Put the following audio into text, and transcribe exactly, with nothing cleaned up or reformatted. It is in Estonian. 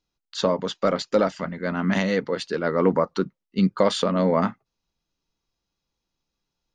saabus pärast telefonikõne mehe e-postile aga lubatud inkassonõue.